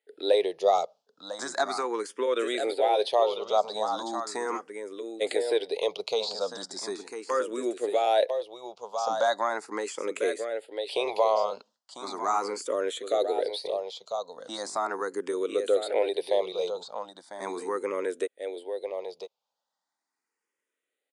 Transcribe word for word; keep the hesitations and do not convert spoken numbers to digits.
later drop. Later this episode drop. will explore the this reasons why the charges were dropped against Lou Tim and consider the implications of this decision. First, we will provide First, we will provide some background information on the case. King Von King was a rising star in the Chicago rap scene. He had signed a record deal with Lil Durk's Only the Family label and was working on his day. And was working on his day.